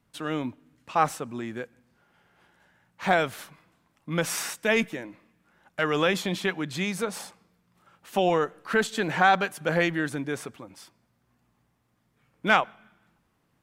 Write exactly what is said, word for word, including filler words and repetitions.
this room, possibly, that have mistaken a relationship with Jesus for Christian habits, behaviors, and disciplines. Now,